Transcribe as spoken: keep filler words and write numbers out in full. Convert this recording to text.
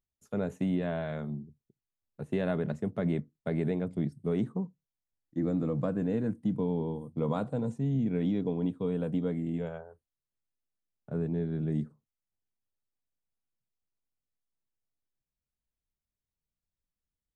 son así a, así a la operación para que, para que tenga sus dos hijos. Y cuando los va a tener, el tipo lo matan así y revive como un hijo de la tipa que iba a tener el hijo.